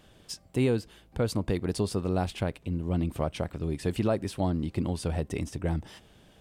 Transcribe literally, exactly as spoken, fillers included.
Theo's personal pick, but it's also the last track in the running for our track of the week. So if you like this one, you can also head to Instagram